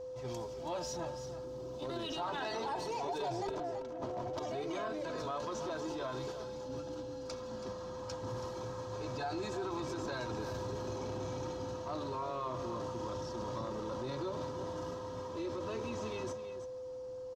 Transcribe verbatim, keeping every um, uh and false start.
वापस कैसी जा रही जानी सिर्फ उससे साइड दे। अल्लाह अकबर सुभान अल्लाह। देखो ये पता है कि